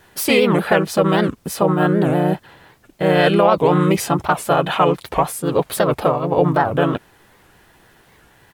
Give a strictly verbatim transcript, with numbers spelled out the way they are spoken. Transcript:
ser mig själv som en, som en eh, eh, lagom missanpassad, halvt passiv observatör av omvärlden.